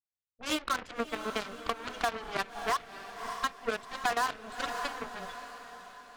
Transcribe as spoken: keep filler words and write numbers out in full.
Gehien kontsumitzen diren komunikabideak dira, akzio euskalduna isurtzen dugu.